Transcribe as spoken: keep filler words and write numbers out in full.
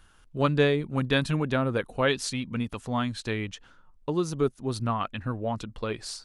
One day, when Denton went down to that quiet seat beneath the flying stage, Elizabeth was not in her wonted place.